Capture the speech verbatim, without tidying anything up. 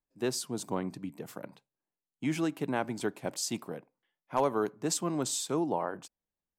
This was going to be different. Usually kidnappings are kept secret. However, this one was so large